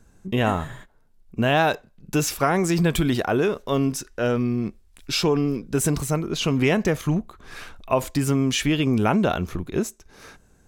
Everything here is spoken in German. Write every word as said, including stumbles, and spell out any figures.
Ja, naja, das fragen sich natürlich alle und ähm, schon das Interessante ist, schon während der Flug auf diesem schwierigen Landeanflug ist,